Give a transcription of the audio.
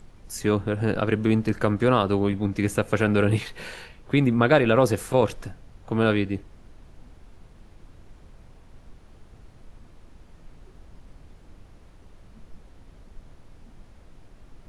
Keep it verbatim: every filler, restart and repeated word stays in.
Lazio, eh, avrebbe vinto il campionato con i punti che sta facendo Ranieri. Quindi magari la rosa è forte, come la vedi?